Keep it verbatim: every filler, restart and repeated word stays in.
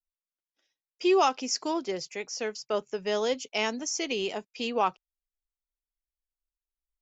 Pewaukee School District serves both the Village and the City of Pewaukee.